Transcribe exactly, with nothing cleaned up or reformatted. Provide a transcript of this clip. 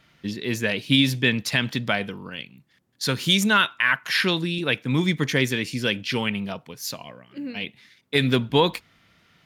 is, is that he's been tempted by the ring. So he's not actually, like, the movie portrays it as he's like joining up with Sauron, mm-hmm. right? In the book,